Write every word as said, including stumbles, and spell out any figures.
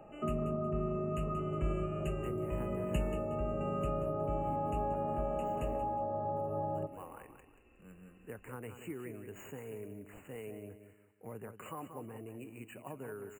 They're kind of hearing the same thing, or they're complementing each other's